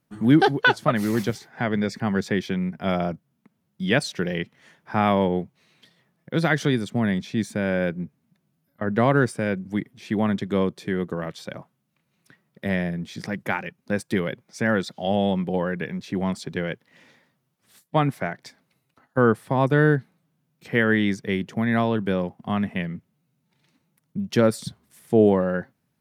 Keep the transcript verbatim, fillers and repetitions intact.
we it's funny. We were just having this conversation uh, yesterday. How it was actually this morning. She said our daughter said we she wanted to go to a garage sale, and she's like, "Got it, let's do it." Sarah's all on board, and she wants to do it. Fun fact: her father carries a twenty dollar bill on him just for